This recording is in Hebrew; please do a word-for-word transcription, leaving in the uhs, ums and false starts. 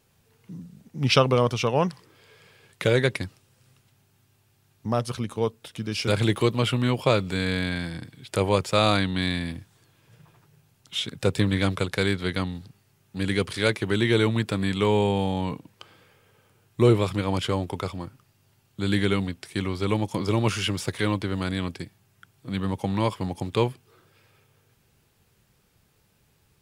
נשאר ברמת השרון? כרגע כן. מה צריך לקרות כדי ש... צריך לקרות משהו מיוחד, שתבוא הצעה עם... שתתאים לי גם כלכלית וגם מליגה בחירה, כי בליגה לאומית אני לא... לא אברח מרמת שרון כל כך מהר. לליגה לאומית, כאילו, זה לא, מקום, זה לא משהו שמסקרן אותי ומעניין אותי. אני במקום נוח, במקום טוב.